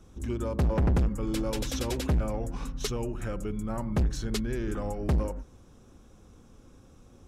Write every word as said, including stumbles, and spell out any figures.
Good above and below, so hell, so heaven, I'm mixing it all up.